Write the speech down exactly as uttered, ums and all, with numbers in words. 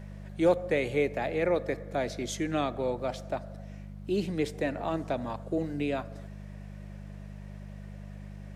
jottei heitä erotettaisi synagogasta, ihmisten antama kunnia